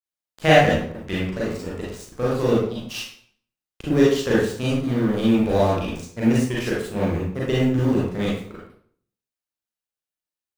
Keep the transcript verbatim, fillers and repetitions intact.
cabin had been placed at the disposal of each, to which their scanty remaining belongings and Miss Bishop's woman had been duly transferred.